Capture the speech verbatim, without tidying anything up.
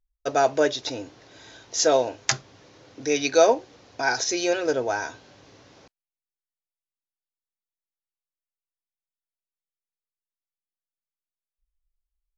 about budgeting. So there you go. I'll see you in a little while.